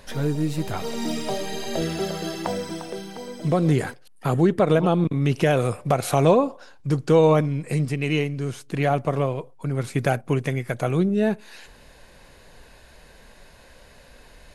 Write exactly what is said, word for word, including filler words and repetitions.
Episodi digital. Bon dia. Avui parlem amb Miquel Barceló, doctor en Enginyeria Industrial per la Universitat Politècnica de Catalunya,